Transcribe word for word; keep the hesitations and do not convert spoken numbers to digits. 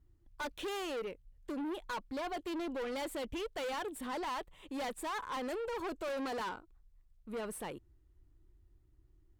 अखेर तुम्ही आपल्या वतीने बोलण्यासाठी तयार झालात याचा आनंद होतोय मला. व्यावसायिक